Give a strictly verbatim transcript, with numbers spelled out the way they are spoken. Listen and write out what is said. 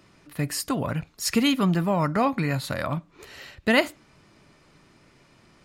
står. Skriv om det vardagliga, sa jag. Berätta